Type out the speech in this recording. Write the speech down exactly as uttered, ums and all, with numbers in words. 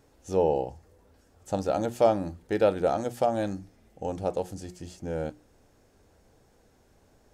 So, jetzt haben sie angefangen. Beta hat wieder angefangen und hat offensichtlich eine